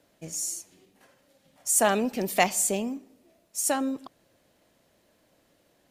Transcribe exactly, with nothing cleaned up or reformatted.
some confessing, some